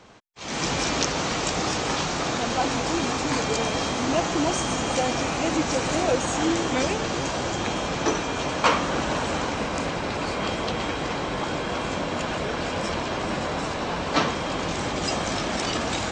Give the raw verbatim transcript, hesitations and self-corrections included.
Comment c'est intégré du café aussi? Bah oui.